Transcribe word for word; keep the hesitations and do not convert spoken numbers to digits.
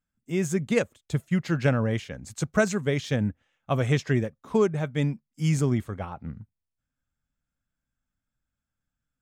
is a gift to future generations. It's a preservation of a history that could have been easily forgotten.